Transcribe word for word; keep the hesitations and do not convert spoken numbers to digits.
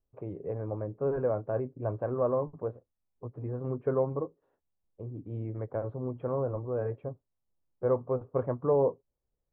que en el momento de levantar y lanzar el balón, pues utilizas mucho el hombro y, y me canso mucho, ¿no? Del hombro derecho. Pero pues, por ejemplo,